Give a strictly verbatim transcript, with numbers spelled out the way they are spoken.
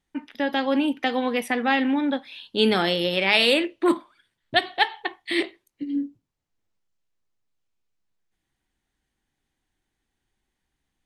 protagonista, como que salvaba el mundo, y no era él, po.